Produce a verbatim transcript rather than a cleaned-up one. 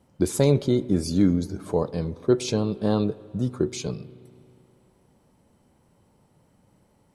The same key is used for encryption and decryption.